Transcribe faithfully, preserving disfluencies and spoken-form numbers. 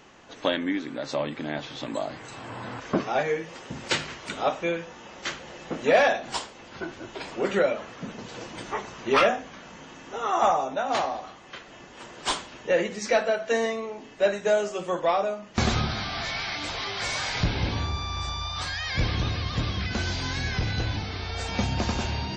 It's playing music. That's all you can ask for somebody. I hear you. I feel you. Yeah. Woodrow. Yeah? No, no. Yeah, he just got that thing that he does, the vibrato.